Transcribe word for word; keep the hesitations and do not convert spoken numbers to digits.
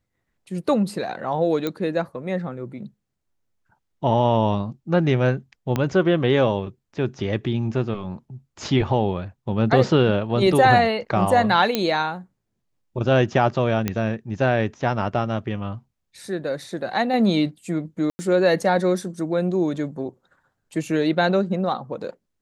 就是动起来，然后我就可以在河面上溜冰。哦，那你们我们这边没有就结冰这种气候诶，我们都哎，是温你度很在你在高。哪里呀？我在加州呀，你在你在加拿大那边吗？是的，是的。哎，那你就比如说在加州，是不是温度就不，就是一般都挺暖和的？